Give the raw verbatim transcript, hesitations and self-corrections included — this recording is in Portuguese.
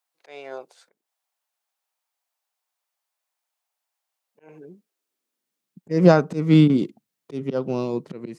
Tem outros. Uhum. Teve a teve teve alguma outra vez